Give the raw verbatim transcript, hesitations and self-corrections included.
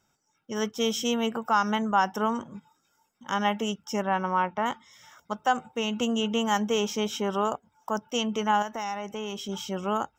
ఇది వచ్చేసి మీకు కామన్ బాత్రూమ్ అన్నట్టు ఇచ్చారు అన్నమాట. మొత్తం పెయింటింగ్ గీటింగ్ అంతా వేసేసారు. కొత్త ఇంటిలాగా తయారైతే వేసేసారు.